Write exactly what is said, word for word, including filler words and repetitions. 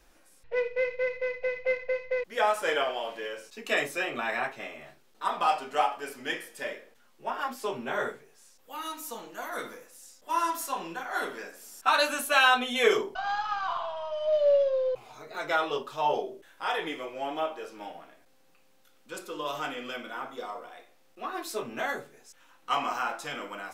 Beyonce don't want this. She can't sing like I can. I'm about to drop this mixtape. Why I'm so nervous? Why I'm so nervous? Why I'm so nervous? How does it sound to you? Oh, I got a little cold. I didn't even warm up this morning. Just a little honey and lemon, I'll be all right. Why I'm so nervous? I'm a high tenor when I